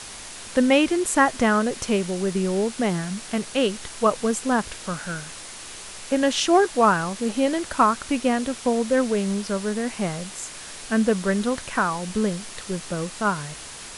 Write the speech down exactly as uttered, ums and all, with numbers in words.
The maiden sat down at table with the old man and ate what was left for her. In a short while the hen and cock began to fold their wings over their heads, and the brindled cow blinked with both eyes.